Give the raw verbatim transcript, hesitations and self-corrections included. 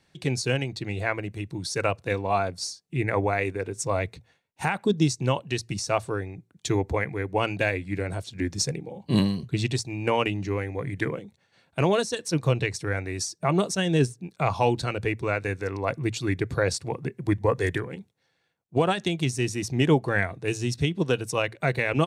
concerning to me how many people set up their lives in a way that it's like, how could this not just be suffering to a point where one day you don't have to do this anymore because mm. you're just not enjoying what you're doing? And I want to set some context around this. I'm not saying there's a whole ton of people out there that are like literally depressed what they, with what they're doing. What I think is there's this middle ground. There's these people that it's like, okay, I'm not